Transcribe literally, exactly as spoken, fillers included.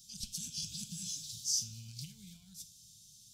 So here we are.